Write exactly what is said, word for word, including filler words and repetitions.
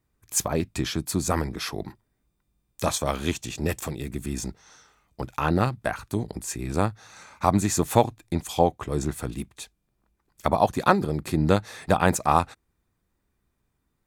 Zwei Tische zusammengeschoben. Das war richtig nett von ihr gewesen. Und Anna, Berto und Cäsar haben sich sofort in Frau Kleusel verliebt. Aber auch die anderen Kinder der eins a